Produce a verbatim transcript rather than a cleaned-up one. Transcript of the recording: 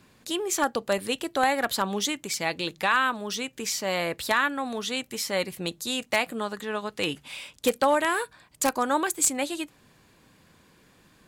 Κίνησα το παιδί και το έγραψα, μου ζήτησε αγγλικά, μου ζήτησε πιάνο, μου ζήτησε ρυθμική, τέκνο, δεν ξέρω εγώ τι. Και τώρα τσακωνόμαστε συνέχεια γιατί